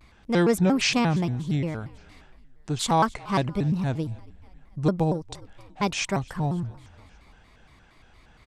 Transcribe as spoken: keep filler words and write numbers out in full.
There was no shamming here. The shock had been heavy. The bolt had struck home.